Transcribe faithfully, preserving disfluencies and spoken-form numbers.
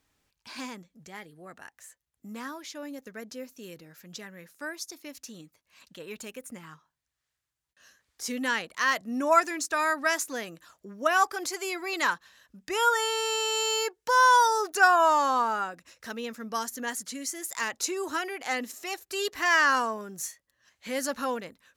And Daddy Warbucks. Now showing at the Red Deer Theater from January first to fifteenth. Get your tickets now. Tonight at Northern Star Wrestling, welcome to the arena, Billy Bulldog, coming in from Boston, Massachusetts at two hundred fifty pounds. His opponent,